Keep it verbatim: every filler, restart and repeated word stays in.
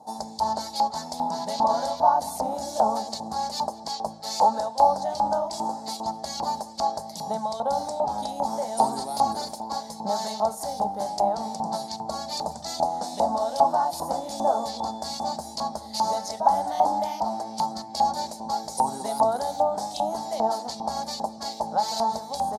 Demora o vacilão, o meu bonde andou, demorando o que deu, meu bem você me perdeu. Demora o vacilão, gente vai nené, demorando o que deu, lá atrás de você.